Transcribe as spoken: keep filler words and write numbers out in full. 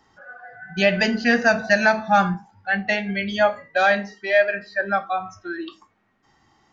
"The Adventures of Sherlock Holmes" contained many of Doyle's favorite Sherlock Holmes stories.